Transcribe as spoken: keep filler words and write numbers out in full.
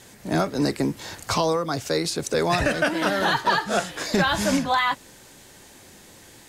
Yep, and they can color my face if they want. Draw some glass.